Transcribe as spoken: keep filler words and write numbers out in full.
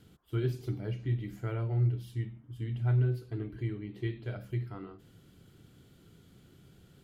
So ist zum Beispiel die Förderung des Süd-Süd-Handels eine Priorität der Afrikaner.